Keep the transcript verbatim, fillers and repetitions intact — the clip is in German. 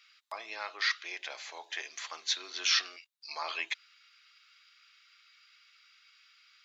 Zwei Jahre später folgte im französischen Marignane